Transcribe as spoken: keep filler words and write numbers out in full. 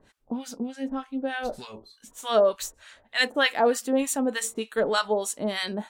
what was, what was I talking about? Slopes. Slopes. And it's like I was doing some of the secret levels in